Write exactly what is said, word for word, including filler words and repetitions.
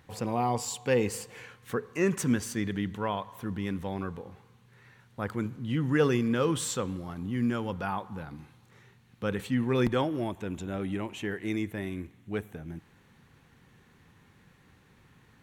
and allows space for intimacy to be brought through being vulnerable. Like when you really know someone, you know about them. But if you really don't want them to know, you don't share anything with them. And